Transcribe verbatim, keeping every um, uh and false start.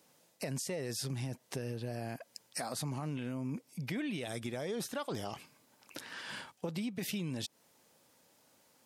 en serie som heter, ja, som handler om gulljägare i Australia. Og de befinner